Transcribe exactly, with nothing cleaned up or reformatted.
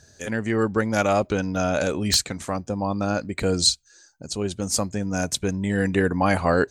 interviewer bring that up and uh, at least confront them on that, because that's always been something that's been near and dear to my heart.